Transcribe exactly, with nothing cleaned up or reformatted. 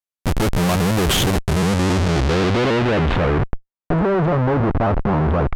My English, I'm sorry. It goes on major platforms like